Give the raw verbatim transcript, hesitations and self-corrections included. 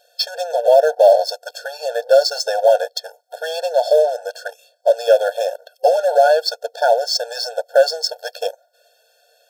shooting the water balls at the tree and it does as they want it to, creating a hole in the tree. On the other hand, Owen arrives at the palace and is in the presence of the king.